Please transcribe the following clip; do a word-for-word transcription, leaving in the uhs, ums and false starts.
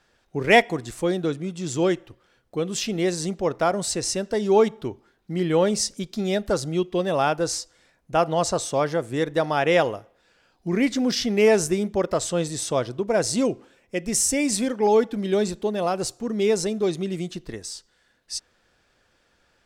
O recorde foi em dois mil e dezoito, quando os chineses importaram sessenta e oito milhões e quinhentas mil toneladas da nossa soja verde e amarela. O ritmo chinês de importações de soja do Brasil é de seis vírgula oito milhões de toneladas por mês em dois mil e vinte e três.